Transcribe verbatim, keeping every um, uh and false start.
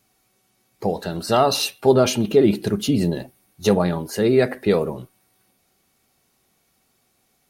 "Potem zaś podasz mi kielich trucizny, działającej jak piorun."